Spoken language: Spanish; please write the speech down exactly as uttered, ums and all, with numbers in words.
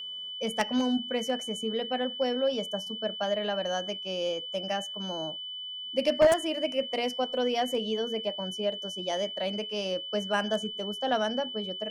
está como un precio accesible para el pueblo y está súper padre, la verdad, de que tengas como, de que puedas ir de que tres, cuatro días seguidos de que a conciertos y ya de traen de que, pues, bandas, si te gusta la banda, pues yo te